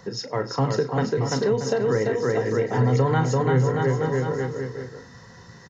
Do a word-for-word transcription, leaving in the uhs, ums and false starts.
Are consequently still separated by the Amazonas River.